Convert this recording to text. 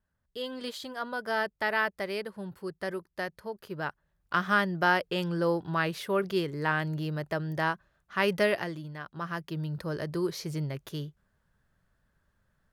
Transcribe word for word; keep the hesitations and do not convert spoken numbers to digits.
ꯏꯪ ꯂꯤꯁꯤꯡ ꯑꯃꯒ ꯇꯔꯥꯇꯔꯦꯠ ꯍꯨꯝꯐꯨꯇꯔꯨꯛꯇ ꯊꯣꯛꯈꯤꯕ ꯑꯍꯥꯟꯕ ꯑꯦꯡꯂꯣ ꯃꯥꯏꯁꯣꯔꯒꯤ ꯂꯥꯟꯒꯤ ꯃꯇꯝꯗ ꯍꯥꯏꯗꯔ ꯑꯂꯤꯅ ꯃꯍꯥꯛꯀꯤ ꯃꯤꯡꯊꯣꯜ ꯑꯗꯨ ꯁꯤꯖꯤꯟꯅꯈꯤ꯫